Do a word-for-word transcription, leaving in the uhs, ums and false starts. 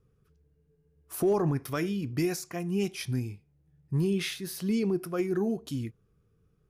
Формы Твои бесконечны, неисчислимы Твои руки.